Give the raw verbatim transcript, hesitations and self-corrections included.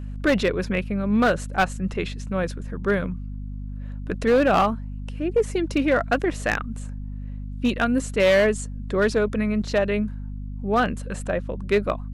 Bridget was making a most ostentatious noise with her broom. But through it all, Katy seemed to hear other sounds. Feet on the stairs, doors opening and shutting, once a stifled giggle.